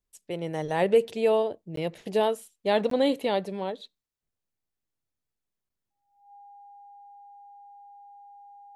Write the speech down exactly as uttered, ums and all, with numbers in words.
Beni neler bekliyor? Ne yapacağız? Yardımına ihtiyacım var.